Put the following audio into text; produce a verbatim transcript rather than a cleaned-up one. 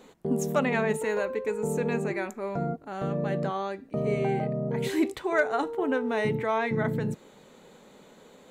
It's funny how I say that because as soon as I got home, uh, my dog, he actually tore up one of my drawing reference